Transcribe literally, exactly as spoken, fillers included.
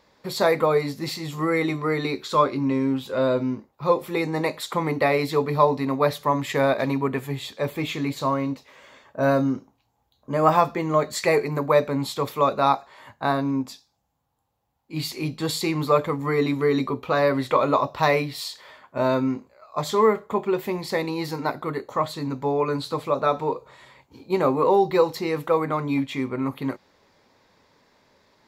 Like I say, guys, this is really, really exciting news. Um, hopefully in the next coming days he'll be holding a West Brom shirt and he would have officially signed. Um, now I have been like scouting the web and stuff like that, and he's, he just seems like a really, really good player. He's got a lot of pace. Um, I saw a couple of things saying he isn't that good at crossing the ball and stuff like that, but you know, we're all guilty of going on YouTube and looking at